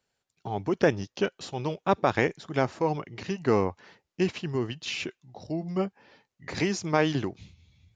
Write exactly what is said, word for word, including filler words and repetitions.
En botanique, son nom apparaît sous la forme Grigor Efimovitch Groom Grzymajło.